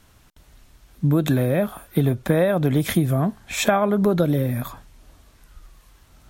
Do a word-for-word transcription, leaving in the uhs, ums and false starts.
Baudelaire est le père de l'écrivain Charles Baudelaire.